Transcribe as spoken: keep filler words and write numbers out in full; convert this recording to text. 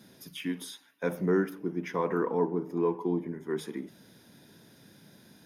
institutes have merged with each other or with the local university.